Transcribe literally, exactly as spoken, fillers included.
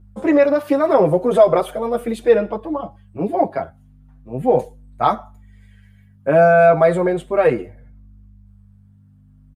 o primeiro da fila, não. Eu vou cruzar o braço e ficar lá na fila esperando para tomar. Não vou, cara. Não vou, tá? Uh, mais ou menos por aí.